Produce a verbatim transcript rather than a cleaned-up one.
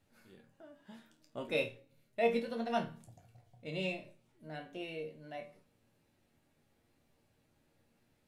Yeah. Oke, okay. Eh gitu teman-teman. Ini nanti naik